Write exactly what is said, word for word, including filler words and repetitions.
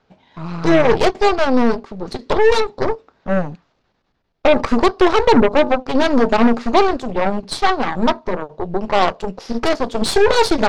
아. 또 예전에는 그 뭐지 똠양꿍? 응. 어 그것도 한번 먹어보긴 했는데 나는 그거는 좀 영 취향이 안 맞더라고. 뭔가 좀 국에서 좀 신맛이 나